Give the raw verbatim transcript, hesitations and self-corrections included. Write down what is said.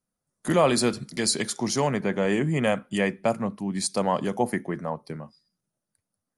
Külalised, kes ekskursioonidega ei ühine, jäid Pärnut uudistama ja kohvikuid nautima.